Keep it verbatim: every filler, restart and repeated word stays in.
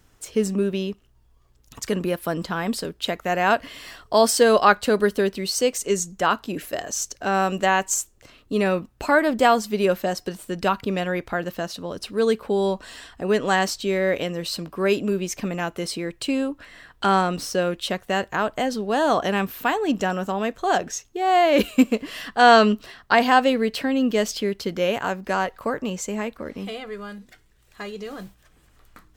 It's his movie. It's going to be a fun time, so check that out. Also, October third through sixth is DocuFest. Um, that's, you know, part of Dallas Video Fest, but it's the documentary part of the festival. It's really cool. I went last year, and there's some great movies coming out this year, too. Um, so check that out as well. And I'm finally done with all my plugs. Yay! um, I have a returning guest here today. I've got Courtney. Say hi, Courtney. Hey, everyone. How you doing?